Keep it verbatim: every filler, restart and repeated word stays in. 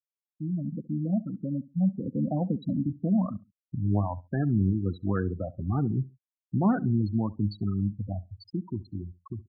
feeling that he never been attempted in Elberton before. While Fanny was worried about the money, Martin was more concerned about the secrecy of Chris